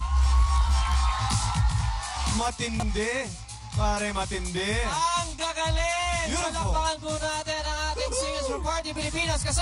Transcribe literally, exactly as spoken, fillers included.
Matindi. Pare, matindi. Ang gagaling! Beautiful. Salampakan po natin ang ating Singers for Party Pilipinas.